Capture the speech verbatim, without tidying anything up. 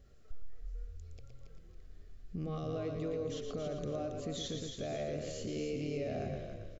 молодежка двадцать шестая серия.